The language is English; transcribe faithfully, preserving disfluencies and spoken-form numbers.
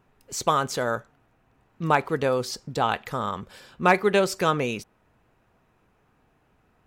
sponsor, microdose dot com. Microdose gummies.